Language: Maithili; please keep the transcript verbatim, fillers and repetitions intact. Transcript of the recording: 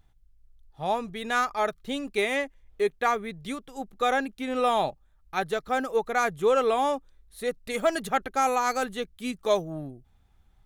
हम बिना अर्थिंगकेँ एकटा विद्युत उपकरण किनलहुँ आ जखन ओकरा जोड़लहुँ से तेहन झटका लागल जे की कहू।